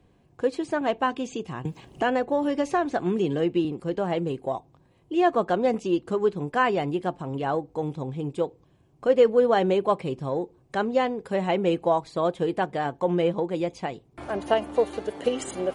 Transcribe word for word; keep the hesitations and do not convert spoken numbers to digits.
佢出生喺巴基斯坦，但係過去嘅三十五年裏邊，佢都喺美國。呢一個感恩節，佢會同家人以及朋友共同慶祝，佢哋會為美國祈禱，感恩佢喺美國所取得嘅咁美好嘅一切。I'm thankful for the peace and the